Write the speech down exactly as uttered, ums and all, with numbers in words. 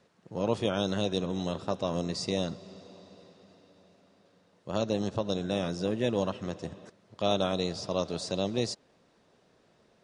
ورفع عن هذه الأمة الخطأ والنسيان، وهذا من فضل الله عز وجل ورحمته. قال عليه الصلاة والسلام: ليس